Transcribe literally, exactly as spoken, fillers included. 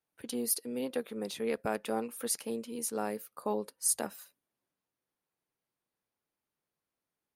produced a mini-documentary about John Frusciante's life called "Stuff".